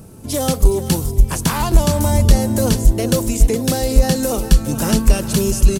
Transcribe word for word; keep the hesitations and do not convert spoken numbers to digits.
Jogo, as I know my tentos, they no fit stain my yellow. You can't catch me sleep.